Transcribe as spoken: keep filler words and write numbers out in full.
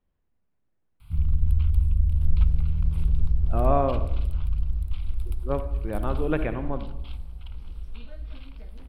اه بالظبط، يعني عاوز اقول لك يعني هم